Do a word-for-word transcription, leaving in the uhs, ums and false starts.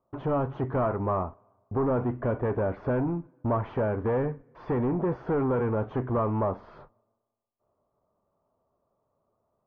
Açığa çıkarma. Buna dikkat edersen mahşerde senin de sırların açıklanmaz.